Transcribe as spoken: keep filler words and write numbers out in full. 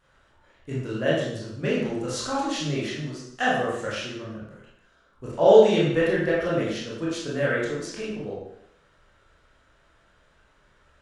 In the legends of Mabel, the Scottish nation was ever freshly remembered, with all the embittered declamation of which the narrator was capable.